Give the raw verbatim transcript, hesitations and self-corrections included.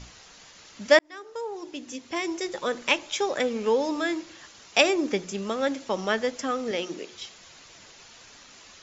The number will be dependent on actual enrollment and the demand for mother tongue language.